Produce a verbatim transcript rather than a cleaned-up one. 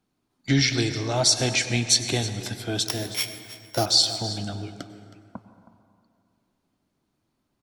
Usually the last edge meets again with the first edge, thus forming a loop.